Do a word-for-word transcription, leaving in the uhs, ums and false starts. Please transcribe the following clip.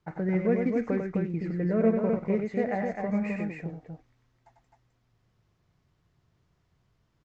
Dato dei volti colpiti sulle loro cortecce è sconosciuto.